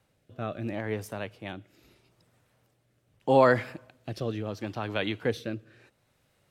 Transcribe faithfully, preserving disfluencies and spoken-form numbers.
out in the areas that I can. Or, I told you I was going to talk about you, Christian.